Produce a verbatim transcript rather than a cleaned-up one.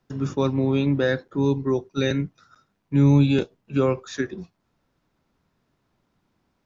before moving back to Brooklyn, New York City.